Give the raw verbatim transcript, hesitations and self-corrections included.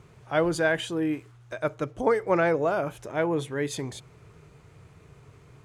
I was actually, at the point when I left, I was racing